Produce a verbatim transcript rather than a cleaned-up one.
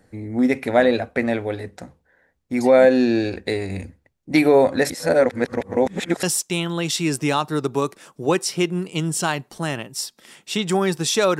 y muy de que vale la pena el boleto. Igual, eh, digo, les Stanley, she is the author of the book What's Hidden Inside Planets. She joins the show to